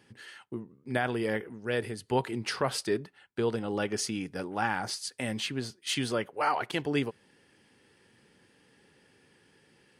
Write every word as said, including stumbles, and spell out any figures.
Natalie read his book, Entrusted, Building a Legacy That Lasts. And she was, she was like, wow, I can't believe